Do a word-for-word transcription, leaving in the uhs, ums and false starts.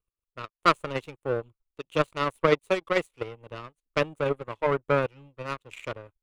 That fascinating form, that just now swayed so gracefully in the dance, bends over the horrid burden without a shudder.